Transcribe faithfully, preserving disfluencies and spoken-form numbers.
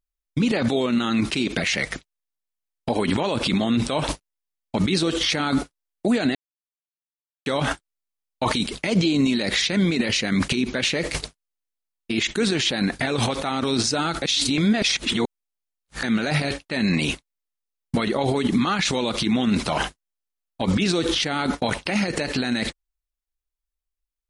Mire volnánk képesek? Ahogy valaki mondta, a bizottság olyan emberek, akik egyénileg semmire sem képesek, és közösen elhatározzák, és nem lehet tenni. Vagy ahogy más valaki mondta, a bizottság a tehetetlenek